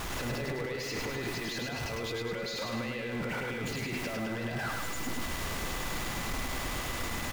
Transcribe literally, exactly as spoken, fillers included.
tegur Eesti positiivse nähtavuse juures on meie ümber hõljuv digitaalne mine.